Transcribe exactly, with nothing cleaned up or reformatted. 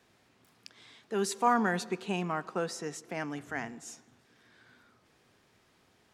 Those farmers became our closest family friends.